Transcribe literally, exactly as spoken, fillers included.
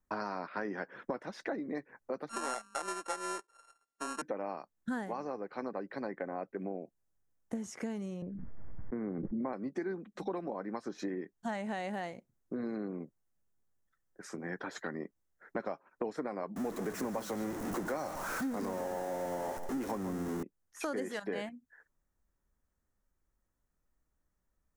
ああ、はいはい。まあ確かにね、私がアメリカに住んでたら、はい、わざわざカナダ行かないかなってもう。確かに。うん。まあ似てるところもありますし。はいはいはい。うん。ですね、確かに。なんか、どうせならもっと別の場所に行くが、うん、あのー、日本に来てそうですよね。